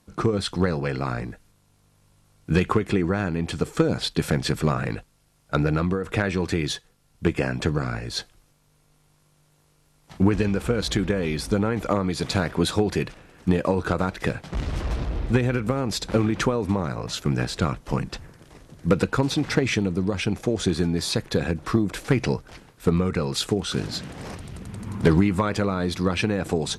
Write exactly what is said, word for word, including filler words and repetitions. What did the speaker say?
Kursk railway line. They quickly ran into the first defensive line, and the number of casualties began to rise. Within the first two days, the Ninth Army's attack was halted near Olkhovatka. They had advanced only twelve miles from their start point, but the concentration of the Russian forces in this sector had proved fatal for Model's forces. The revitalized Russian Air Force